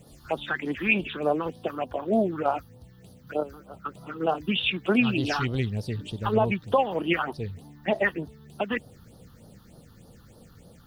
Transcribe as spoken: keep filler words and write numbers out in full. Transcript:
al sacrificio, alla lotta alla paura, eh, alla disciplina, disciplina sì, alla vittoria. Sì. Eh, eh,